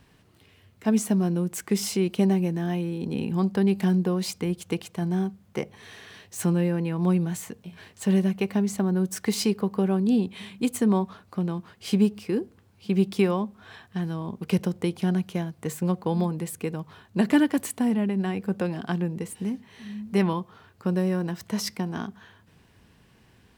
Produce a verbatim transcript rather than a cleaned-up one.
神様の美しいけなげな愛に本当に感動して生きてきたなって、そのように思います。それだけ神様の美しい心にいつもこの響く響きをあの受け取っていかなきゃってすごく思うんですけど、なかなか伝えられないことがあるんですね。うん、でもこのような不確かな